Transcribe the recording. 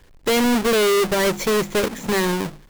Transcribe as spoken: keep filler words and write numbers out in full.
Bin blue by T six now.